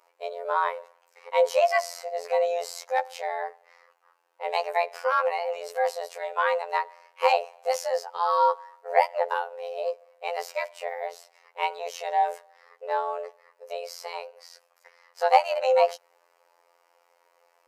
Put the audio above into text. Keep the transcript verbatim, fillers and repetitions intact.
in your mind. And Jesus is going to use Scripture and make it very prominent in these verses to remind them that, hey, this is all written about me in the Scriptures, and you should have known these things. So they need to be make